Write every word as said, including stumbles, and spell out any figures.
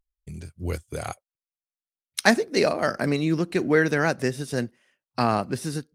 with that. I think they are. I mean, you look at where they're at. This is an uh, this is a